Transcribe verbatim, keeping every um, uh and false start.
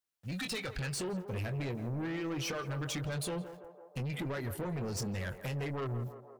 You could take a pencil, but it had to be a really sharp number two pencil, and you could write your formulas in there. And they were